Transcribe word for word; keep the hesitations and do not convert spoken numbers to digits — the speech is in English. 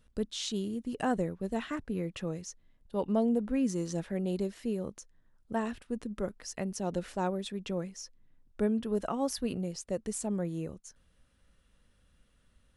but she, the other, with a happier choice, dwelt 'mong the breezes of her native fields, laughed with the brooks, and saw the flowers rejoice, brimmed with all sweetness that the summer yields.